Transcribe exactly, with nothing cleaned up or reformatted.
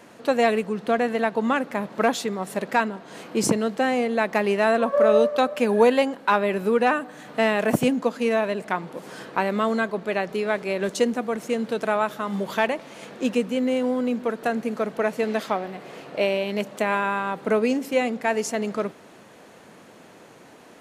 de agricultores de la comarca, próximos, cercanos, y se nota en la calidad de los productos que huelen a verduras eh, recién cogidas del campo. Además, una cooperativa que el ochenta por ciento trabajan mujeres y que tiene una importante incorporación de jóvenes. Eh, en esta provincia, en Cádiz, se han incorporado